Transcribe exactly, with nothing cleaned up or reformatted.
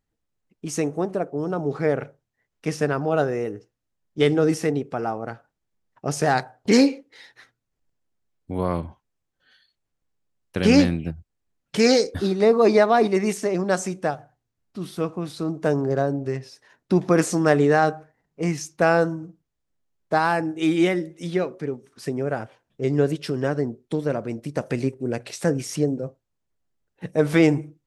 y se encuentra con una mujer que se enamora de él y él no dice ni palabra. O sea, ¿qué? Wow, ¿Qué? tremendo. ¿Qué? Y luego ella va y le dice en una cita, tus ojos son tan grandes, tu personalidad es tan, tan... Y él y yo, pero señora, él no ha dicho nada en toda la bendita película, ¿qué está diciendo? En fin.